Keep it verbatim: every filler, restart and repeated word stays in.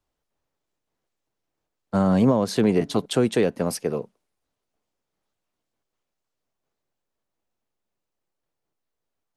あー、今は趣味でちょ、ちょいちょいやってますけど。